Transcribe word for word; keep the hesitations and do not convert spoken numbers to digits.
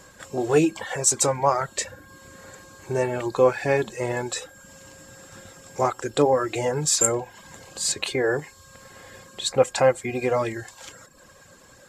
We'll wait as it's unlocked, and then it'll go ahead and lock the door again, so it's secure. Just enough time for you to get all your